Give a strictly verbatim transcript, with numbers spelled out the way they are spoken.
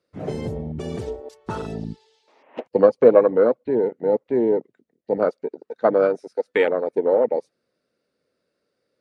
De här spelarna möter ju, möter ju de här kanadensiska spelarna till vardags.